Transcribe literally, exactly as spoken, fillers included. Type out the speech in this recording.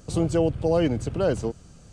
Он у тебя вот половины цепляется.